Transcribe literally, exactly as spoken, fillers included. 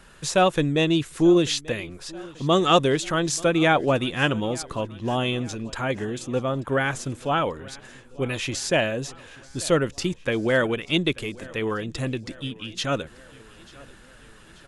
Yourself in many foolish things, among others trying to study out why the animals called lions and tigers live on grass and flowers, when, as she says, the sort of teeth they wear would indicate that they were intended to eat each other.